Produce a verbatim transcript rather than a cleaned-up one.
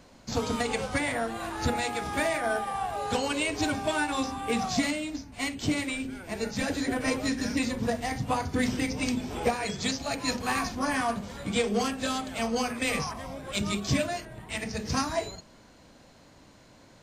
So to make it fair, to make it fair, going into the finals is James and Kenny, and the judges are going to make this decision for the Xbox three sixty. Guys, just like this last round, you get one dunk and one miss. If you kill it and it's a tie,